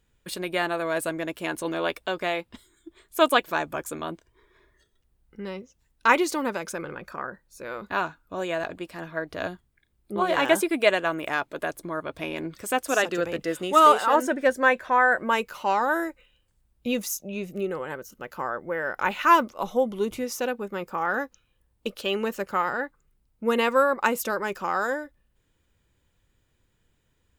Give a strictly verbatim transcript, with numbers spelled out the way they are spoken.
And again, otherwise I'm going to cancel. And they're like, okay. So it's like five bucks a month. Nice. I just don't have X M in my car, so. Ah, well, yeah, that would be kind of hard to. Well, yeah. I guess you could get it on the app, but that's more of a pain because that's what Such I do at the Disney well, station. Well, also because my car, my car, you've you've you know what happens with my car, where I have a whole Bluetooth setup with my car. It came with the car. Whenever I start my car,